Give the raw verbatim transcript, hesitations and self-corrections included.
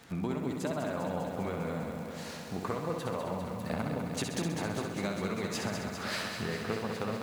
뭐 이런 거 있잖아요. 보면은 뭐 그런 것처럼 하는 거 집중 단속 기간 뭐 이런 거 있잖아요. 예, 그런 것처럼